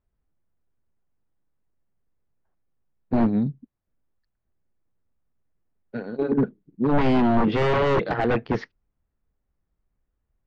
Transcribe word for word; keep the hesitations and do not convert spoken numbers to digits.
हम्म। अ, नहीं, मुझे हालांकि